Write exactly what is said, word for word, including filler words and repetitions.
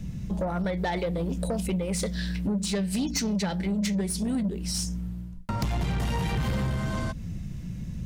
com a medalha da Inconfidência no dia vinte e um de abril de dois mil e dois.